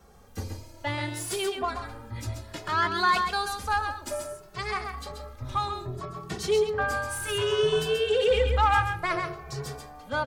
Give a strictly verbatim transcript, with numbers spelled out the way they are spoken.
Fancy one, I'd like those folks at home to see for a fact. The